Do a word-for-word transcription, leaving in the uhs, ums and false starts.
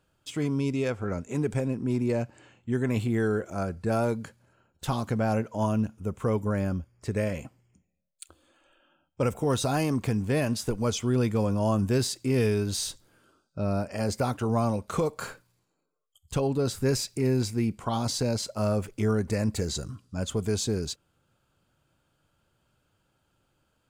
mainstream media. I've heard on independent media. You're going to hear uh, Doug talk about it on the program today. But of course, I am convinced that what's really going on, this is, uh, as Doctor Ronald Cook told us, this is the process of irredentism. That's what this is.